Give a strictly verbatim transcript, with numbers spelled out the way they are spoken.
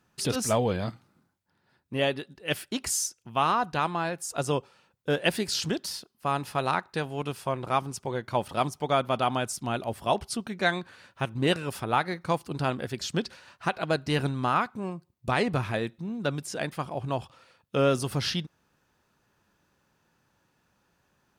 Das, das Blaue, ja. Ja, F X war damals, also äh, F X Schmidt war ein Verlag, der wurde von Ravensburger gekauft. Ravensburger war damals mal auf Raubzug gegangen, hat mehrere Verlage gekauft, unter anderem F X Schmidt, hat aber deren Marken beibehalten, damit sie einfach auch noch äh, so verschiedene